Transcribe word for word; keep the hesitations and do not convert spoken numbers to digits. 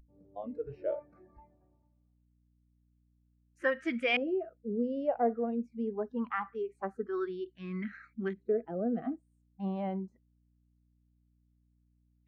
On to the show. So today we are going to be looking at the accessibility in Lifter L M S, and